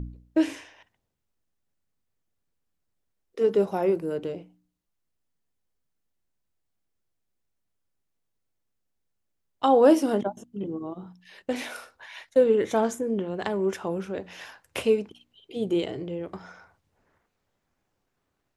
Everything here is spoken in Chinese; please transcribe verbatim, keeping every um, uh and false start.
对对，华语歌，对。哦，我也喜欢张信哲，但是就比如张信哲的《爱如潮水》，K T V 必点这种。